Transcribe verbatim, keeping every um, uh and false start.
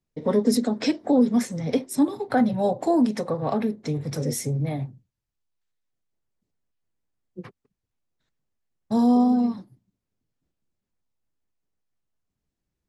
ご、ろくじかん結構いますね。え、その他にも講義とかがあるっていうことですよね。ああ、